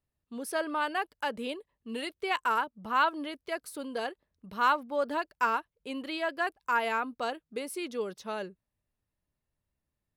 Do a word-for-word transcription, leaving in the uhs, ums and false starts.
मुसलमानक अधीन नृत्य आ भाव नृत्यक सुन्दर, भावबोधक आ इन्द्रियगत आयाम पर बेसी जोर छल।